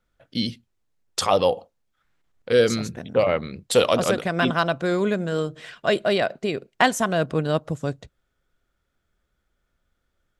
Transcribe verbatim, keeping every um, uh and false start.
i tredive år. Øhm, så så, øhm, så, og, og så kan man rende og bøvle med, og, og ja, det er jo alt sammen er bundet op på frygt.